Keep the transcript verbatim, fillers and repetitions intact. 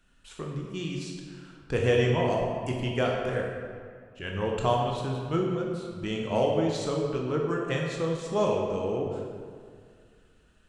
from the east to head him off if he got there. General Thomas's movements being always so deliberate and so slow, though,